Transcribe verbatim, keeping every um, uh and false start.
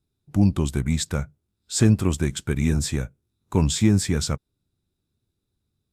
puntos de vista, centros de experiencia, conciencias.